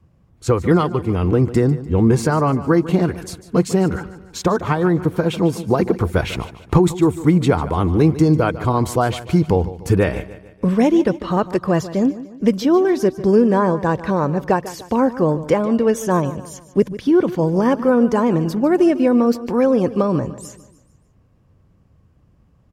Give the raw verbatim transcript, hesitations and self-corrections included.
So if you're not looking on LinkedIn, you'll miss out on great candidates like Sandra. Start hiring professionals like a professional. Post your free job on linkedin.com slash people today. Ready to pop the question? The jewelers at Blue Nile dot com have got sparkle down to a science with beautiful lab-grown diamonds worthy of your most brilliant moments.